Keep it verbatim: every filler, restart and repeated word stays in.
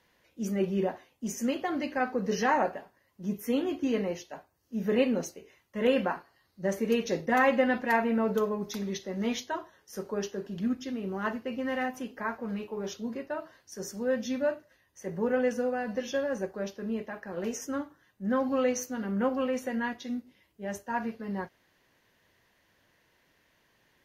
изнегира. И сметам дека ако државата ги цени тие нешта и вредности, треба да си рече дај да направиме од ова училиште нешто со кое што ќе ги учиме и младите генерации како некогаш луѓето со својот живот се бореле за оваа држава, за која што ние така лесно, многу лесно, на многу лесен начин ја ставивме на